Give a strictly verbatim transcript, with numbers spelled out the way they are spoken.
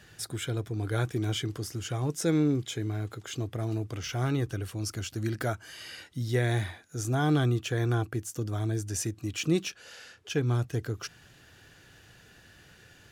skušala pomagati našim poslušalcem. Če imajo kakšno pravno vprašanje, telefonska številka je znana, nič ena petsto dvanajst deset nič nič. Če imate kakšno